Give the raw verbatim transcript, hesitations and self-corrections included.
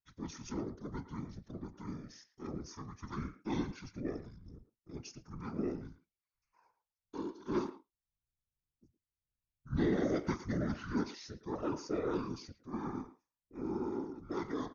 Depois fizeram o Prometheus. O Prometheus é um filme que vem antes do Alien, antes do primeiro Alien. É, é, não, a tecnologia é super hi-fi, é super é, melhor